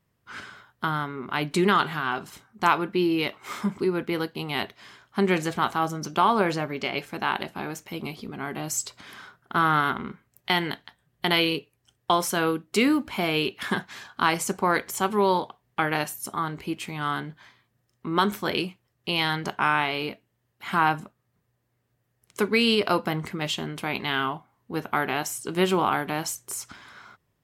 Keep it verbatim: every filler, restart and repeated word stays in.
Um, I do not have. That would be, we would be looking at hundreds, if not thousands of dollars every day for that if I was paying a human artist. Um, and and I also do pay, I support several artists on Patreon monthly, and I have three open commissions right now with artists, visual artists.